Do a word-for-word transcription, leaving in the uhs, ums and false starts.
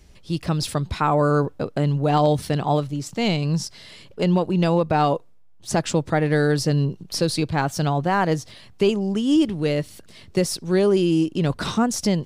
He comes from power and wealth and all of these things. And what we know about sexual predators and sociopaths and all that is they lead with this really, you know, constant